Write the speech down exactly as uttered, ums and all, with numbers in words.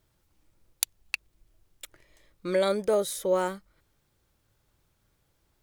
Melondosoa